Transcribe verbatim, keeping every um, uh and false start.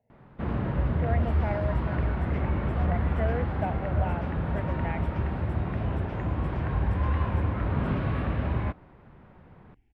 During the fireworks structures that will last for the next